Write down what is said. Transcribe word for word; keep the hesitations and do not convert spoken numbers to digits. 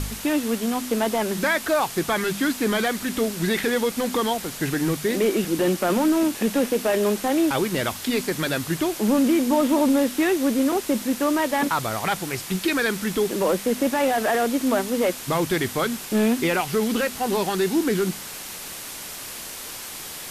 Monsieur, je vous dis non, c'est madame. D'accord, c'est pas monsieur, c'est madame plutôt. Vous écrivez votre nom comment? Parce que je vais le noter. Mais je vous donne pas mon nom. Plutôt, c'est pas le nom de famille. Ah oui, mais alors qui est cette madame plutôt? Vous me dites bonjour monsieur, je vous dis non, c'est plutôt madame. Ah bah alors là, faut m'expliquer madame plutôt. Bon, c'est pas grave. Alors dites-moi, vous êtes? Bah au téléphone. Mmh. Et alors, je voudrais prendre rendez-vous, mais je ne...